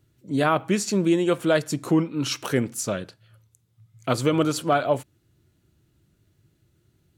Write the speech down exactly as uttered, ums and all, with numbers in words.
ja, ein bisschen weniger vielleicht Sekunden Sprintzeit. Also wenn man das mal auf